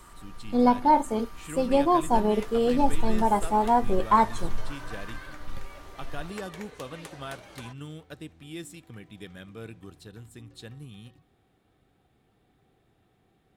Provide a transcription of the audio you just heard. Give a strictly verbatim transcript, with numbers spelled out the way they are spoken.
En la cárcel, se llega a saber que ella está embarazada de Acho. Akali ਆਗੂ ਪਵਨ ਕੁਮਾਰ ਟੀਨੂ ਅਤੇ ਪੀ ਏ ਸੀ committee ਦੇ member Gurcharan Singh Channi